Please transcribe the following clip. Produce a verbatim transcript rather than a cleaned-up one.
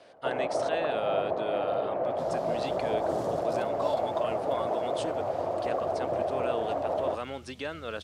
Un extrait euh, de euh, un peu toute cette musique euh, que vous proposez encore, encore une fois un grand tube qui appartient plutôt là au répertoire vraiment d'Egan, la